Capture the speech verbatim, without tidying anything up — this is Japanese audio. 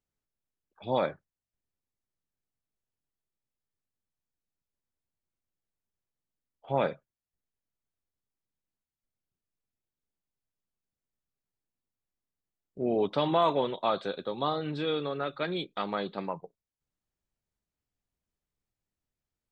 はい。はい。おー、卵の、あ、じゃあ、えっと、まんじゅうの中に甘い卵。